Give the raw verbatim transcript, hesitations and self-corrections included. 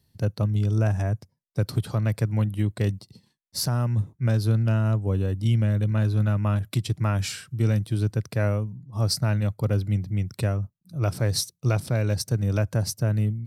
tehát ami lehet. Tehát, hogyha neked mondjuk egy szám mezőnál, vagy egy e-mail mezőnál más, kicsit más billentyűzetet kell használni, akkor ez mind-mind kell lefejleszteni, letesztelni,